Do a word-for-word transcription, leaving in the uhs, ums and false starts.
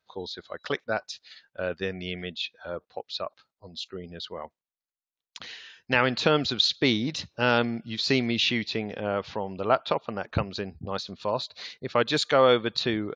Of course, if I click that, uh, then the image uh, pops up on screen as well. Now, in terms of speed, um, you've seen me shooting uh, from the laptop, and that comes in nice and fast. If I just go over to